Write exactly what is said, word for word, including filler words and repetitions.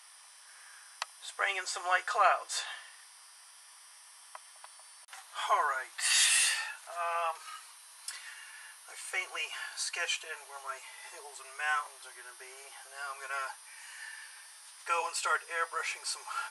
spraying in some light clouds. Alright, um, I faintly sketched in where my hills and mountains are going to be. Now I'm going to go and start airbrushing some